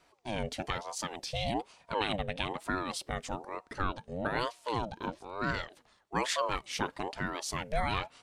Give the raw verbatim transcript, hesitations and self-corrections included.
In two thousand seventeen, Amanda began to found a spiritual group called Wrath of Rev. Russia met Shakuntala Siberia